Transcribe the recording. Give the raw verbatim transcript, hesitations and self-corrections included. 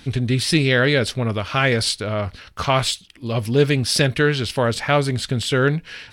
Washington, D C area. It's one of the highest uh, cost of living centers as far as housing is concerned.